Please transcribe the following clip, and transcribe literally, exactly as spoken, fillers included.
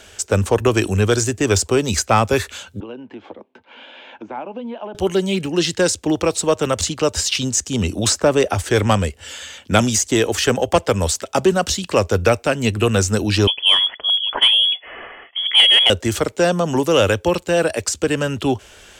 Stanfordovy univerzity ve Spojených státech Glenn Tifford. Zároveň je ale podle něj důležité spolupracovat například s čínskými ústavy a firmami. Na místě je ovšem opatrnost, aby například data někdo nezneužil. Tiffordem mluvil reportér experimentu